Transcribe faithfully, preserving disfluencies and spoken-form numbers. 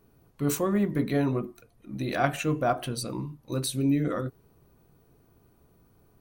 Before we begin with the actual baptism, let's renew our